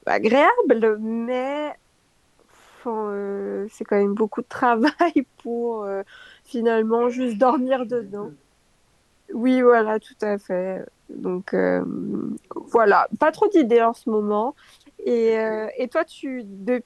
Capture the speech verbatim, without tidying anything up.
agréable, mais enfin, euh, c'est quand même beaucoup de travail pour euh, finalement juste dormir dedans. Oui, voilà, tout à fait. Donc euh, voilà, pas trop d'idées en ce moment. Et, euh, et toi, tu, de,